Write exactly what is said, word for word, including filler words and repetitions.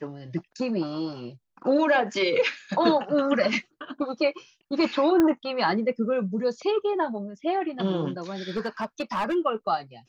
좀 느낌이 우울하지. 어, 우울해. 이게 이게 좋은 느낌이 아닌데 그걸 무려 세 개나 먹는 세 알이나 음. 먹는다고 하니까 그래서 각기 다른 걸 거 아니야.